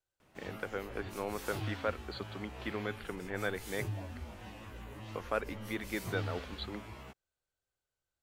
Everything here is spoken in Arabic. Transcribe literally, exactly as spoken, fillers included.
يعني انت فاهم، بحيث ان هو مثلا في فرق ستمية كيلو متر من هنا لهناك، ففرق كبير جدا، او خمسمية